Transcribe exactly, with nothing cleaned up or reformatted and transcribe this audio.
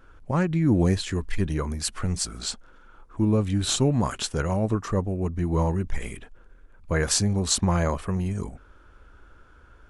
Why do you waste your pity on these princes, who love you so much that all their trouble would be well repaid by a single smile from you?